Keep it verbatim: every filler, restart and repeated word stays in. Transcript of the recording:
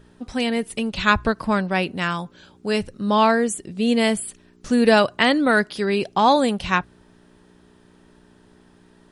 planets in Capricorn right now, with Mars, Venus, Pluto, and Mercury all in Capricorn.